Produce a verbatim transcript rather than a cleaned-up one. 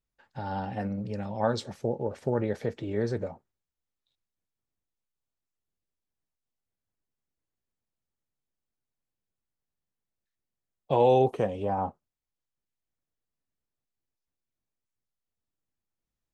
Uh, and, you know, ours were, for, were forty or fifty years ago. Okay, yeah.